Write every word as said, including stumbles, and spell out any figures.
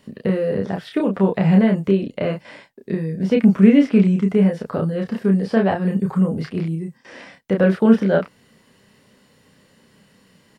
øh, lagt skjul på, at han er en del af, øh, hvis ikke en politisk elite, det er han så kommet efterfølgende, så i hvert fald en økonomisk elite. Da Berlusconi stillede op